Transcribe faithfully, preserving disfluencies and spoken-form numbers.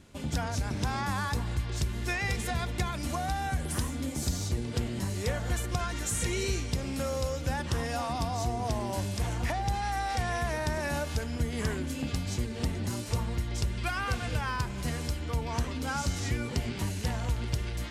Trying to hide, things have gotten worse. I miss you when I every smile you see, you know that they all have been real. I need you and I want you. Darling, I can't go on without you.